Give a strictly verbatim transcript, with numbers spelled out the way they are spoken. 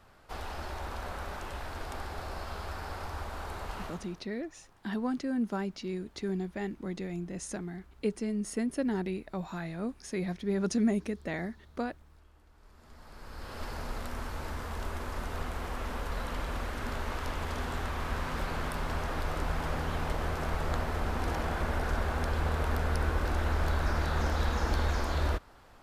Teachers, I want to invite you to an event we're doing this summer. It's in Cincinnati, Ohio, so you have to be able to make it there, but